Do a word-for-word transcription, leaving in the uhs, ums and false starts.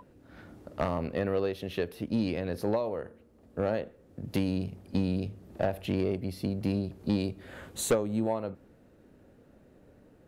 um, in relationship to E, and it's lower, right? D, E, F, G, A, B, C, D, E. So you want to